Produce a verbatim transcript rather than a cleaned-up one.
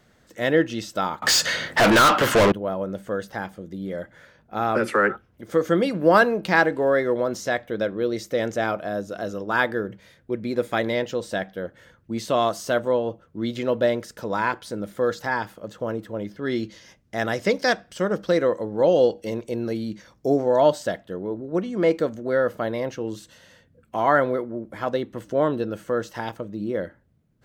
energy stocks have not performed well in the first half of the year. Um, That's right. For for me, one category or one sector that really stands out as as a laggard would be the financial sector. We saw several regional banks collapse in the first half of twenty twenty-three, and I think that sort of played a, a role in, in the overall sector. What do you make of where financials are and where, how they performed in the first half of the year?